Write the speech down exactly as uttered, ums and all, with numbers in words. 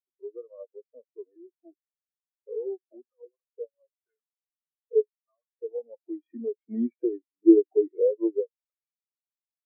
programma abbastanza miopo, ovo puta obraćamo se, nastavamo koji su mačniste iz bilo kojih razloga.